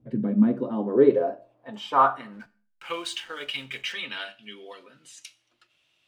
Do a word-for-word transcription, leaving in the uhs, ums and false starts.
directed by Michael Almereyda, and shot in post-Hurricane Katrina New Orleans.